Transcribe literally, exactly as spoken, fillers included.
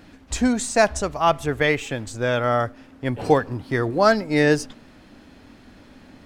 two sets of observations that are important here. One is